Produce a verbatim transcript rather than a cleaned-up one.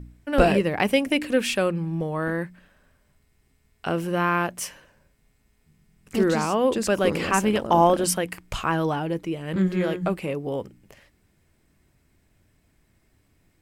I don't know but, either. I think they could have shown more of that throughout, just, just but like having it all bit. just like pile out at the end, mm-hmm. you're like, okay, well,